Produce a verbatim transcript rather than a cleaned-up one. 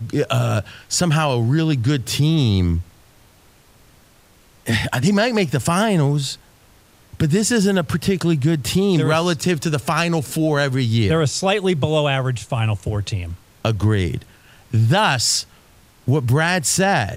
uh, somehow a really good team. They might make the finals, but this isn't a particularly good team They're relative a, to the Final Four every year. They're a slightly below average Final Four team. Agreed. Thus, what Brad said,